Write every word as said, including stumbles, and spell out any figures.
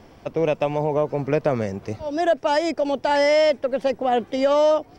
Estamos jugados completamente. Oh, mira el país, cómo está esto, que se cuartió.